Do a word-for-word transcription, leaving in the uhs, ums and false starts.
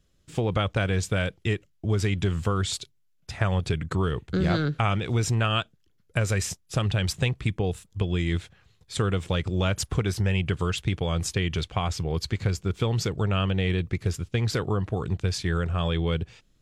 full about that is that it was a diverse, talented group. Mm-hmm. Um, it was not, as I sometimes think people believe, sort of like, let's put as many diverse people on stage as possible. It's because the films that were nominated, because the things that were important this year in Hollywood